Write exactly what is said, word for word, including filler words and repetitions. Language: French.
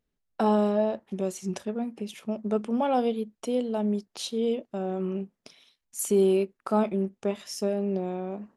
Heu, bah, c'est une très bonne question. Bah, pour moi, la vérité, l'amitié, hem, c'est quand une personne, heu